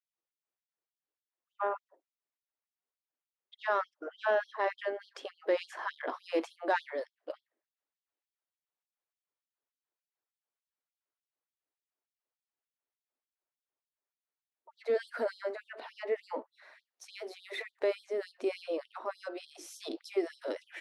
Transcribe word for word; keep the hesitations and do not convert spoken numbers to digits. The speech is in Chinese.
啊。这样子，那还真的挺悲惨，然后也挺感人的。我觉得可能就是拍这种结局是悲剧的电影，然后要比喜剧的就是